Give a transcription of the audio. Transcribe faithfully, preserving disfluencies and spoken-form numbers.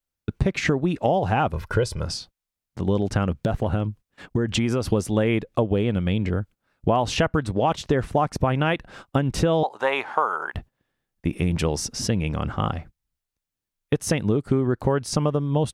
the picture we all have of Christmas, the little town of Bethlehem, where Jesus was laid away in a manger, while shepherds watched their flocks by night until they heard the angels singing on high. It's Saint Luke who records some of the most